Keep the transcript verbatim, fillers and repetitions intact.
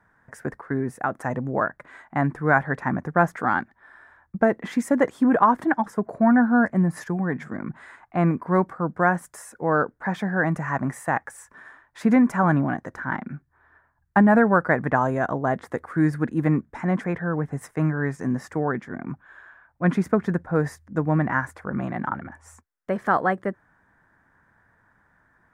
with Cruz outside of work and throughout her time at the restaurant. But she said that he would often also corner her in the storage room and grope her breasts or pressure her into having sex. She didn't tell anyone at the time. Another worker at Vidalia alleged that Cruz would even penetrate her with his fingers in the storage room. When she spoke to the Post, the woman asked to remain anonymous. They felt like that